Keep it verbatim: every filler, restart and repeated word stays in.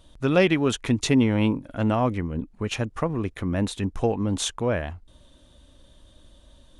The lady was continuing an argument which had probably commenced in Portman Square.